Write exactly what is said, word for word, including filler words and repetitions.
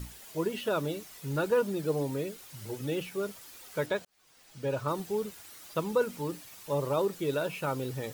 ओडिशा में नगर निगमों में भुवनेश्वर, कटक, बेरहामपुर, संबलपुर और राउरकेला शामिल हैं।